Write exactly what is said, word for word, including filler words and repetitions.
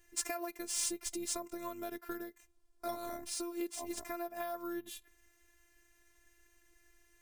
It's got like a sixty something on Metacritic. Um, so it's, it's kind of average.